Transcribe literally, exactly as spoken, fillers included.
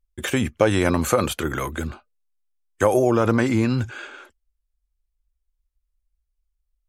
krypa genom fönstergluggen. Jag ålade mig in